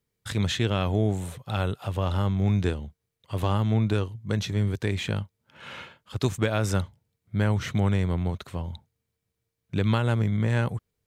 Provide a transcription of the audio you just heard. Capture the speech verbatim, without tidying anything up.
עם השיר האהוב על אברהם מונדר. אברהם מונדר, בן שבעים ותשע, חטוף בעזה, מאה ושמונה יממות כבר. למעלה ממאה